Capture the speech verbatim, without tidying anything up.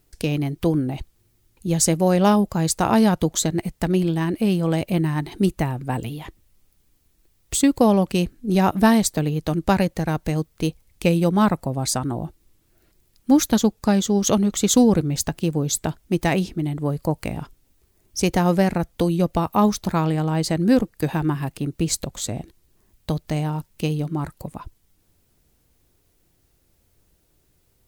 keskeinen tunne, ja se voi laukaista ajatuksen, että millään ei ole enää mitään väliä. Psykologi ja Väestöliiton pariterapeutti Keijo Markova sanoo: mustasukkaisuus on yksi suurimmista kivuista, mitä ihminen voi kokea. Sitä on verrattu jopa australialaisen myrkkyhämähäkin pistokseen, toteaa Keijo Markova.